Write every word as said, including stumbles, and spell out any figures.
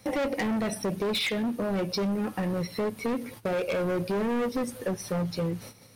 Started under sedation or a general anesthetic by a radiologist or surgeon.